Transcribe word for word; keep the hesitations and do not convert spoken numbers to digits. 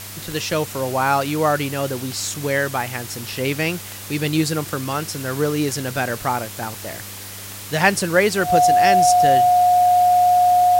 to the show for a while, you already know that we swear by Henson shaving. We've been using them for months, and there really isn't a better product out there. The Henson razor puts an end to